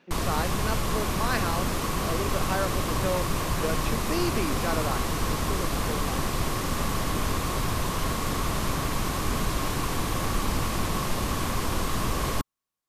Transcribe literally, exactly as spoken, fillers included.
inside, and up towards my house, a little bit higher up on the hill, the Chubibi Jararaca.